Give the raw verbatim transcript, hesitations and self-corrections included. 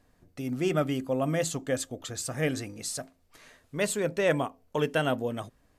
viime viikolla Messukeskuksessa Helsingissä. Messujen teema oli tänä vuonna